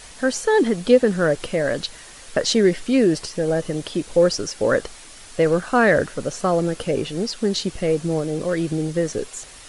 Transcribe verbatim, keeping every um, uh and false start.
Her son had given her a carriage, but she refused to let him keep horses for it. They were hired for the solemn occasions when she paid morning or evening visits.